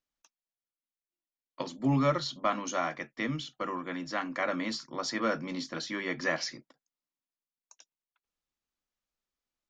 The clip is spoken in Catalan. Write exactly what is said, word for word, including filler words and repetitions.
Els búlgars van usar aquest temps per organitzar encara més la seva administració i exèrcit.